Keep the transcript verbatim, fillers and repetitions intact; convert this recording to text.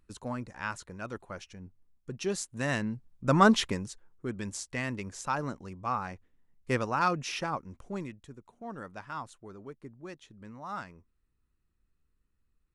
was going to ask another question, but just then the Munchkins, who had been standing silently by, gave a loud shout and pointed to the corner of the house where the Wicked Witch had been lying.